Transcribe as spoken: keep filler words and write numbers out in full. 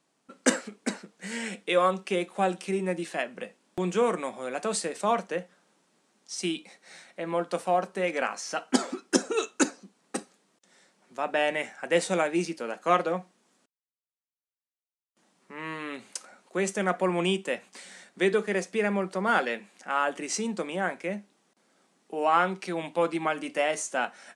E ho anche qualche linea di febbre. Buongiorno, la tosse è forte? Sì, è molto forte e grassa. Va bene, adesso la visito, d'accordo? Mmm, questa è una polmonite. Vedo che respira molto male. Ha altri sintomi anche? Ho anche un po' di mal di testa.